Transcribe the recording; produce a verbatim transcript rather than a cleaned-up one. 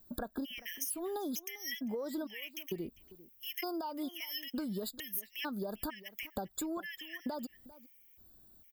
ಪ್ರಕ್ರಿಯೆ ಸುಮ್ಮನೆ ಗೋಜಲು ಇದರಿಂದಾಗಿ ಇದು ಎಷ್ಟು ವ್ಯರ್ಥ ವ್ಯರ್ಥ ತಚ್ಚು